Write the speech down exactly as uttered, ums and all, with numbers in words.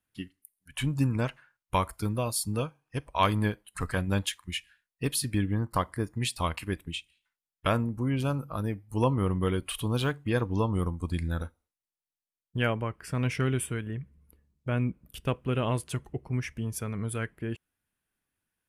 Ki bütün dinler baktığında aslında hep aynı kökenden çıkmış. Hepsi birbirini taklit etmiş, takip etmiş. Ben bu yüzden hani bulamıyorum, böyle tutunacak bir yer bulamıyorum bu dinlere. Ya bak sana şöyle söyleyeyim. Ben kitapları az çok okumuş bir insanım. Özellikle